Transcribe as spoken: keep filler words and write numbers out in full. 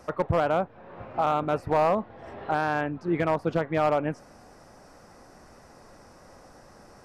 Marco Peretta um, as well, and you can also check me out on Instagram.